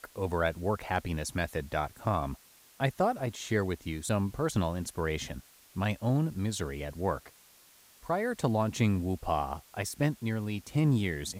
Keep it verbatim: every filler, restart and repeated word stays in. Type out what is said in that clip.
over at work happiness method dot com, I thought I'd share with you some personal inspiration, my own misery at work. Prior to launching Wupah, I spent nearly ten years